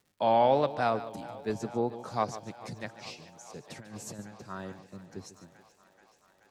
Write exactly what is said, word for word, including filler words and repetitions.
all about the invisible cosmic connections that transcend time and distance.